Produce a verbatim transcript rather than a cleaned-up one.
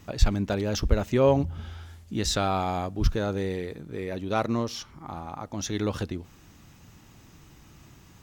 esa mentalidad de superación y esa búsqueda de, de ayudarnos a, a conseguir el objetivo.